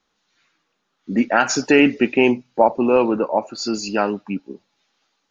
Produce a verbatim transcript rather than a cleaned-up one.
The acetate became popular with the office's young people.